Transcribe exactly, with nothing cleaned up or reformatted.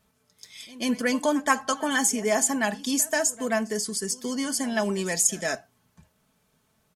Entró en contacto con las ideas anarquistas durante sus estudios en la universidad.